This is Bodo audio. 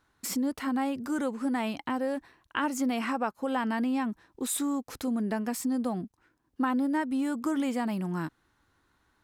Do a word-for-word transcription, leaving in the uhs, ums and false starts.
सिनो थानाय गोरोबहोनाय आरो आरजिनाय हाबाखौ लानानै आं उसु खुथु मोनदांगासिनो दं, मानोना बेयो गोरलै जानाय नङा।